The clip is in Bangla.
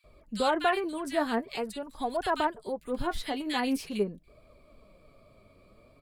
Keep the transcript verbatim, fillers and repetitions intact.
দরবারে নূরজাহান একজন ক্ষমতাবান ও প্রভাবশালী নারী ছিলেন।